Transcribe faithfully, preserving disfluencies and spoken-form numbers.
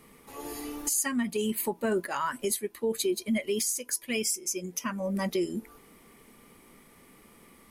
Samadhi for Bogar is reported in at least six places in Tamil Nadu.